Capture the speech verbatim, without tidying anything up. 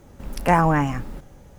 แกเอาไงอะ